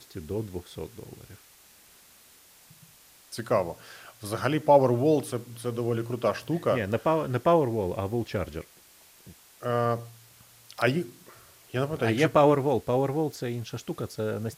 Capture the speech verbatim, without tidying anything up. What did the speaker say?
до двохсот доларів. Цікаво. Взагалі Powerwall це, це доволі крута штука. Ні, не, Power, не Powerwall, а Wall Charger. Е, а, є, я не пам'ятаю, а є Powerwall. Powerwall це інша штука, це